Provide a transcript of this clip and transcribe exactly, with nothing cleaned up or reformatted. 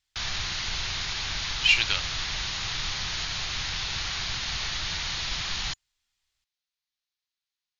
是的。